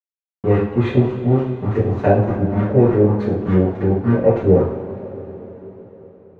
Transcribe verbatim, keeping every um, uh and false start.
Weltgeschichten interessante Gebiete wurden zu Biotopen erklärt.